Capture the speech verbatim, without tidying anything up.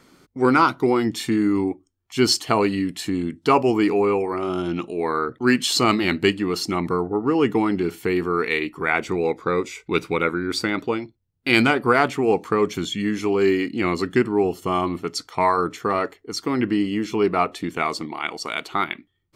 we're not going to just tell you to double the oil run or reach some ambiguous number. We're really going to favor a gradual approach with whatever you're sampling. And that gradual approach is usually, you know, as a good rule of thumb, if it's a car or truck, it's going to be usually about two thousand miles at a time.